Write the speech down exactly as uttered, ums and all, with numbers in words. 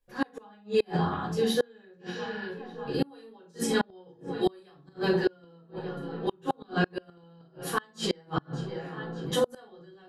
太专业了，就是因为我之前我我养的那个我养的我种的那个番茄嘛，种在我的那